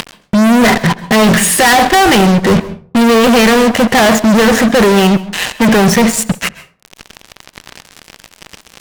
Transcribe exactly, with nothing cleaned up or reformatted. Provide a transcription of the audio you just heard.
Exactamente. Y me dijeron que estaba yo súper bien. Entonces,